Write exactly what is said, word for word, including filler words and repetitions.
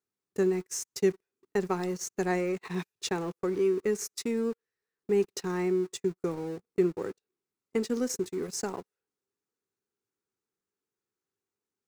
the next tip, advice that I have channeled for you is to make time to go inward and to listen to yourself.